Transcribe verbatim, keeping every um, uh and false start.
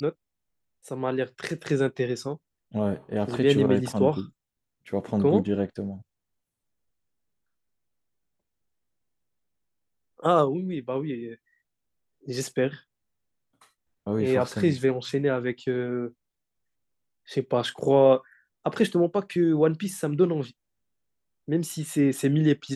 note. Ça m'a l'air très très intéressant. Ouais, et J'ai après, bien tu vas aimé y prendre goût. l'histoire. Tu vas prendre goût Comment? directement. Ah oui, oui, bah oui, euh, j'espère. Ah oui, Et après, forcément. je vais enchaîner avec, euh, je sais pas, je crois. Après, je te mens pas que One Piece, ça me donne envie. Même si c'est c'est mille épis-